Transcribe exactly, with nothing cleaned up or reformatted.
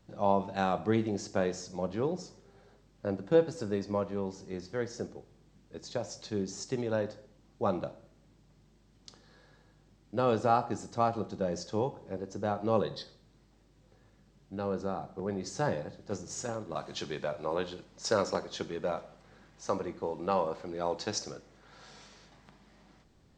of our breathing space modules. And the purpose of these modules is very simple. It's just to stimulate wonder. Noah's Ark is the title of today's talk, and it's about knowledge. Noah's Ark. But when you say it, it doesn't sound like it should be about knowledge. It sounds like it should be about somebody called Noah from the Old Testament.